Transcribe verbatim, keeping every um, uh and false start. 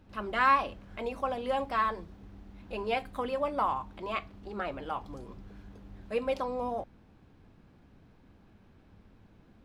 ทำได้อันนี้คนละเรื่องกันอย่างเงี้ยเขาเรียกว่าหลอกอันเนี้ยอีใหม่มันหลอกมึงเฮ้ยไม่ต้องโง่